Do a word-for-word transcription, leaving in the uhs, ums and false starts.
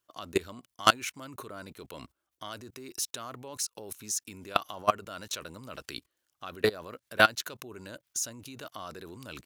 അദ്ദേഹം ആയുഷ്മാൻ ഖുറാനയ്ക്കൊപ്പം ആദ്യത്തെ star box office India award ദാന ചടങ്ങും നടത്തി, അവിടെ അവർ രാജ് കപൂറിന് സംഗീത ആദരവും നൽകി.